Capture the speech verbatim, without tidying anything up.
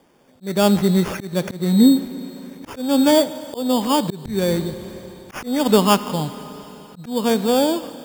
Mesdames et messieurs de l'Académie, se nommait Honorat de Bueil, seigneur de Racan, doux rêveur,